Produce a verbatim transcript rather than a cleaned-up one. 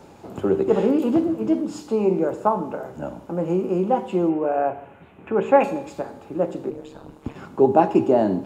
terrific. Yeah, but he, he didn't he didn't steal your thunder. No. I mean, he, he let you, uh, to a certain extent, he let you be yourself. Go back again